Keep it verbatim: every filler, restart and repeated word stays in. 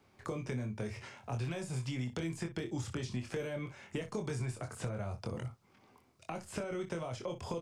kontinentech a dnes sdílí principy úspěšných firem jako business akcelerátor. Akcelerujte váš obchod